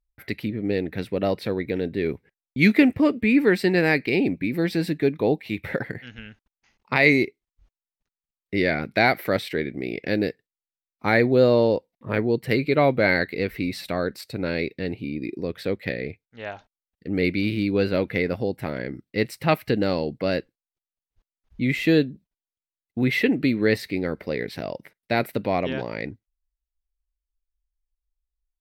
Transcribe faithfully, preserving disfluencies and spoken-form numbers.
to keep him in because what else are we going to do? You can put Beavers into that game. Beavers is a good goalkeeper. Mm-hmm. I, yeah, that frustrated me. And it, I will, I will take it all back if he starts tonight and he looks okay. Yeah. And maybe he was okay the whole time. It's tough to know, but you should, we shouldn't be risking our players' health. That's the bottom yeah. line.